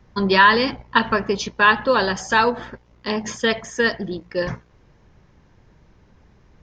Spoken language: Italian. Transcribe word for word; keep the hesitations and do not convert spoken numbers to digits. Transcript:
Mondiale ha partecipato alla South Essex League.